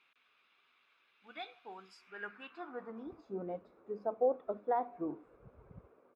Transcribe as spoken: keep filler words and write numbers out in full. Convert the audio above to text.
Wooden poles were located within each unit to support a flat roof.